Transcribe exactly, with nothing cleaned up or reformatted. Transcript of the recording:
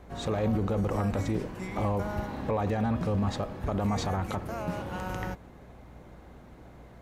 selain juga berorientasi uh, pelayanan ke masa, pada masyarakat.